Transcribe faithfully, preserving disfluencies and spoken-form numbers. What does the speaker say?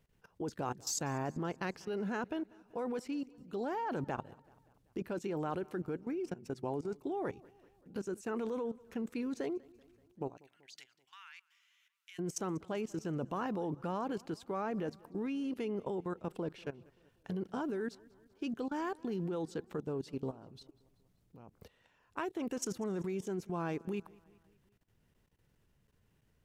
Was God sad my accident happened, or was he glad about it? Because he allowed it for good reasons, as well as his glory. Does it sound a little confusing? Well, I can understand why. In some places in the Bible, God is described as grieving over affliction, and in others, he gladly wills it for those he loves. Well, I think this is one of the reasons why we